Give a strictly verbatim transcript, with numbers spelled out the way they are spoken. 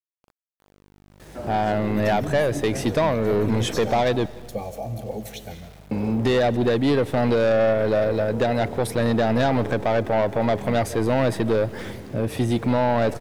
Um, et après, c'est excitant. Je, je préparais depuis dès Abu Dhabi, la fin de la, la dernière course l'année dernière, me préparer pour, pour ma première saison, essayer de euh, physiquement être